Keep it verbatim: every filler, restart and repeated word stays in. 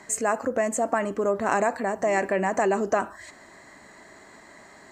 लाख रुपयांचा पाणी पुरवठा आराखडा तयार करण्यात आला होता।